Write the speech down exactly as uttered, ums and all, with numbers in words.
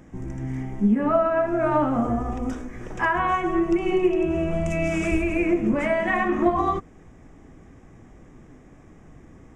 You're all I need when I'm home.